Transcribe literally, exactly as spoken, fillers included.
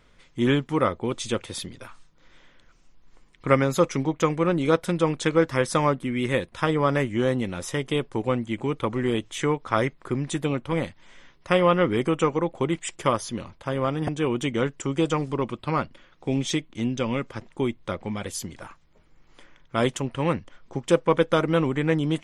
일부라고 지적했습니다. 그러면서 중국 정부는 이 같은 정책을 달성하기 위해 타이완의 유엔이나 세계보건기구, 더블유에이치오 가입 금지 등을 통해 타이완을 외교적으로 고립시켜왔으며 타이완은 현재 오직 열두 개 정부로부터만 공식 인정을 받고 있다고 말했습니다. 라이 총통은 국제법에 따르면 우리는 이미